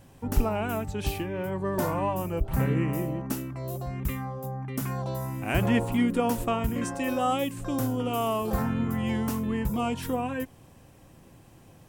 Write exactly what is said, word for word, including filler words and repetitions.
glad to share her on a plate. And if you don't find this delightful, I'll woo you with my tribe.